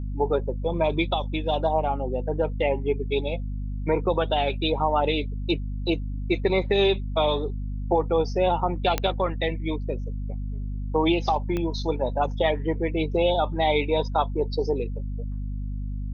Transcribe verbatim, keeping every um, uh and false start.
वो कर सकते हो। मैं भी काफी ज्यादा हैरान हो गया था जब चैट जीपीटी ने मेरे को बताया कि हमारे इत, इत, इत, इतने से फोटो से हम क्या क्या कंटेंट यूज कर सकते हैं, तो ये काफी यूजफुल रहता है। आप चैट जीपीटी से अपने आइडियाज काफी अच्छे से ले सकते हैं।